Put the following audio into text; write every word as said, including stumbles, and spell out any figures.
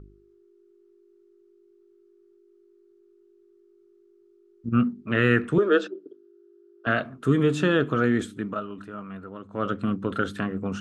Mm, E tu invece, eh, tu invece cosa hai visto di bello ultimamente? Qualcosa che mi potresti anche consigliare?